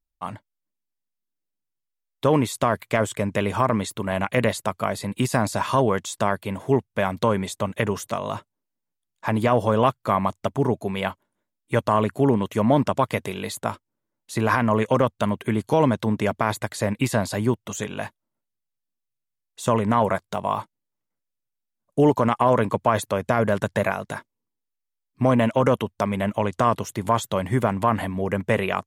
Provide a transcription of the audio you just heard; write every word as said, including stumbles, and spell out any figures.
Tony Stark käyskenteli harmistuneena edestakaisin isänsä Howard Starkin hulppean toimiston edustalla. Hän jauhoi lakkaamatta purukumia, jota oli kulunut jo monta paketillista, sillä hän oli odottanut yli kolme tuntia päästäkseen isänsä juttusille. Se oli naurettavaa. Ulkona aurinko paistoi täydeltä terältä. Moinen odotuttaminen oli taatusti vastoin hyvän vanhemmuuden periaatteita.